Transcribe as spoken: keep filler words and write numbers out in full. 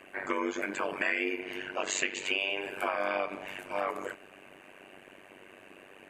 Goes until May of sixteen. Um, uh,